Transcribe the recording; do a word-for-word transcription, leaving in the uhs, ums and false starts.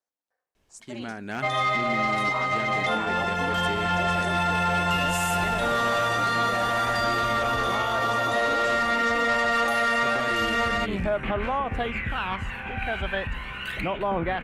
Imana her lot takes place because of it. Not long after.